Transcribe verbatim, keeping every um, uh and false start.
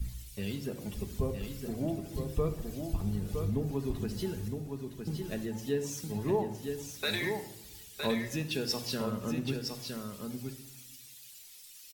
Aries entre pop, roux, hip-hop, roux, parmi de nombreux autres styles, nombreux autres styles. Alias Yes, bonjour. Alias Yes, salut. Bonjour. Alors, on disait, tu as sorti un, un, nouveau, tu as sorti un, un nouveau